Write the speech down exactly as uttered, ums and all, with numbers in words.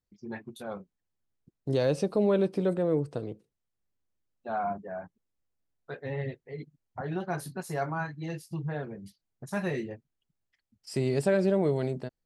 Sí, la he escuchado. Ya, ese es como el estilo que me gusta a mí. Ya, ya. Eh, eh, hay una canción que se llama Yes to Heaven. Esa es de ella. Sí, esa canción es muy bonita.